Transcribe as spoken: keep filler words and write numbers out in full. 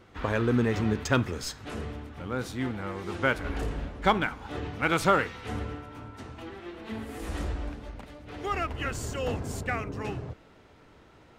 By eliminating the Templars. The less you know, the better. Come now, let us hurry. Put up your sword, scoundrel!